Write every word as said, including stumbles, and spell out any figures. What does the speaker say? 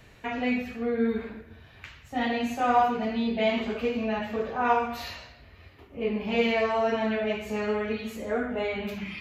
Right leg through, standing soft with the knee bent or kicking that foot out. Inhale, and on your exhale, release airplane.